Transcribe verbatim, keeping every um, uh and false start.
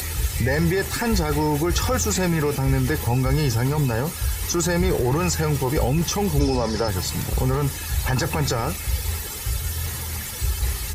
냄비에 탄 자국을 철수세미로 닦는데 건강에 이상이 없나요? 수세미 옳은 사용법이 엄청 궁금합니다 하셨습니다. 오늘은 반짝반짝